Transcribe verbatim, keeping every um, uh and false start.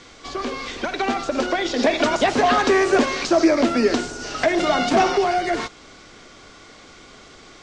Not gonna have celebration, take no. Yes, it is. Show me on the face. England,